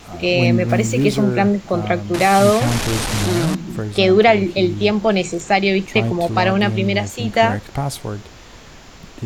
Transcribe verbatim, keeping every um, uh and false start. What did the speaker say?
que me parece que es un plan descontracturado, um, que dura el, el tiempo necesario, viste, como para una primera cita.